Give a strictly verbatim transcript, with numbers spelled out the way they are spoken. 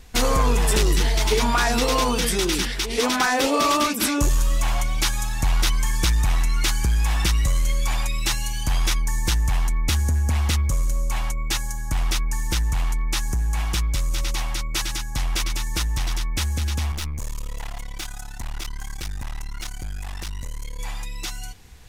Hoodoo, in my hoodoo, in my hoodoo.